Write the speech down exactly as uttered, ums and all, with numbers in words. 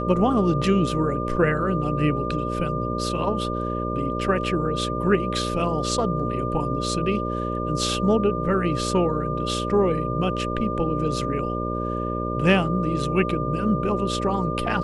But while the Jews were at prayer and unable to defend themselves, the treacherous Greeks fell suddenly upon the city and smote it very sore and destroyed much people of Israel. Then these wicked men built a strong castle